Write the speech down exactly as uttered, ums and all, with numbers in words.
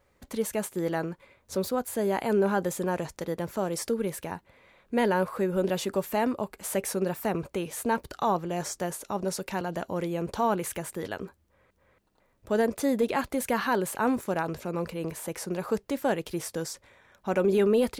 metriska stilen, som så att säga ännu hade sina rötter i den förhistoriska, mellan sjuhundratjugofem och sexhundrafemtio snabbt avlöstes av den så kallade orientaliska stilen. På den tidigattiska halsamforan från omkring sexhundrasjuttio före Kristus har de geometriska